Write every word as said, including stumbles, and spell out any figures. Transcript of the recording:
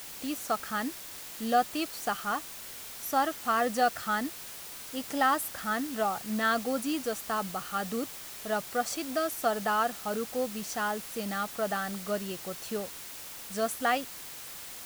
ती सखान, लतिफ शाह, सरफार्ज खान, इखलास खान र नागोजी जस्ता बहादुर र प्रसिद्ध सरदारहरूको विशाल सेना प्रदान गरिएको थियो, जसलाई